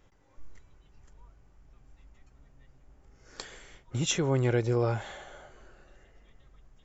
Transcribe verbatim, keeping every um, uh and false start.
ничего не родила